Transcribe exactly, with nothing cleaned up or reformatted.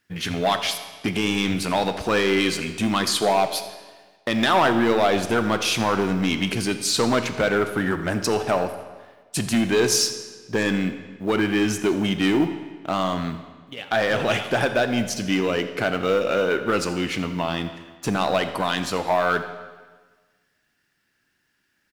and you can watch the games and all the plays and do my swaps. And now I realize they're much smarter than me, because it's so much better for your mental health to do this than what it is that we do. Um, yeah. I like that. That needs to be like kind of a, a resolution of mine, to not like grind so hard.